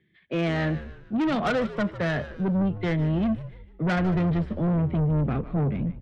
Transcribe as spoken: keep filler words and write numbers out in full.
and, you know, other stuff that would meet their needs rather than just only thinking about coding.